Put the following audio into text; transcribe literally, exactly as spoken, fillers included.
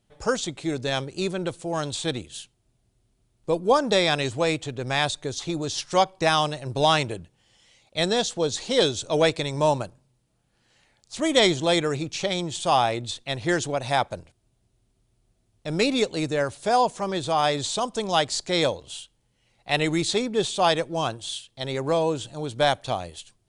persecuted them even to foreign cities. But one day on his way to Damascus, he was struck down and blinded, and this was his awakening moment. Three days later, he changed sides, and here's what happened. Immediately there fell from his eyes something like scales, and he received his sight at once, and he arose and was baptized.